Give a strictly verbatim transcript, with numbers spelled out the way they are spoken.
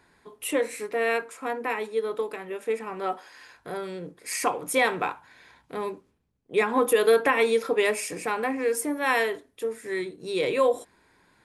确实，大家穿大衣的都感觉非常的，嗯，少见吧，嗯，然后觉得大衣特别时尚，但是现在就是也有。